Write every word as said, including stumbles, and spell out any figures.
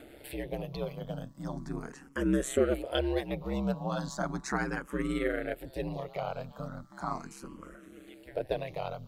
if you're going to do it, you're going to, you'll do it. And this sort of unwritten agreement was I would try that for a year, and if it didn't work out, I'd go to college somewhere. But then I got a